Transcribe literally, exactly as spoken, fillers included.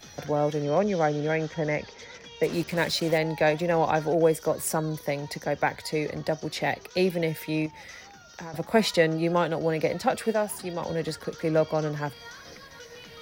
world and you're on your own in your own clinic, that you can actually then go, do you know what, I've always got something to go back to and double check. Even if you have a question, you might not want to get in touch with us, you might want to just quickly log on and have